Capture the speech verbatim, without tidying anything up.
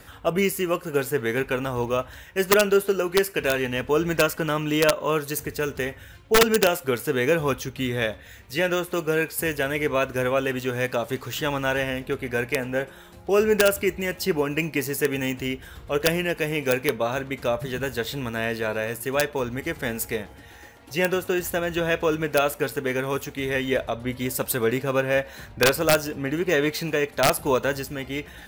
अभी इसी वक्त घर से बेघर करना होगा। इस दौरान दोस्तों लोकेश कटारिया ने पौलमी दास का नाम लिया और जिसके चलते पौलमी दास घर से बेघर हो चुकी है। जी हाँ दोस्तों, घर से जाने के बाद घर वाले भी जो है काफ़ी खुशियां मना रहे हैं, क्योंकि घर के अंदर पौलमी दास की इतनी अच्छी बॉन्डिंग किसी से भी नहीं थी और कहीं ना कहीं घर के बाहर भी काफ़ी ज़्यादा जश्न मनाया जा रहा है सिवाय पौलमी के फैंस के। जी हाँ दोस्तों, इस समय जो है पौलमी दास घर से बेघर हो चुकी है, ये अभी की सबसे बड़ी खबर है। दरअसल आज मिडवीक एविक्शन का एक टास्क हुआ था जिसमें कि